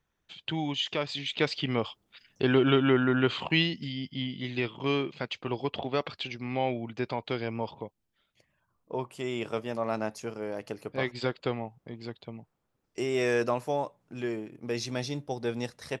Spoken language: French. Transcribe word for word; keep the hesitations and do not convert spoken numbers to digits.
tout jusqu'à jusqu'à ce qu'il meure. Et le, le, le, le le fruit, il, il, il est re... enfin, tu peux le retrouver à partir du moment où le détenteur est mort, quoi. Ok, il revient dans la nature euh, à quelque part. Exactement, exactement. Et euh, dans le fond, le, ben, j'imagine pour devenir très